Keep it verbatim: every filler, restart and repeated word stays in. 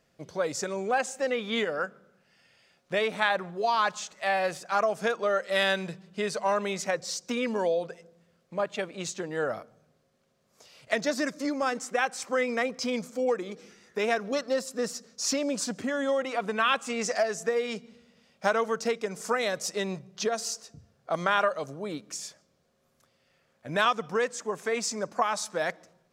place. And in less than a year, they had watched as Adolf Hitler and his armies had steamrolled much of Eastern Europe. And just in a few months, that spring, nineteen forty, they had witnessed this seeming superiority of the Nazis as they had overtaken France in just a matter of weeks. And now the Brits were facing the prospect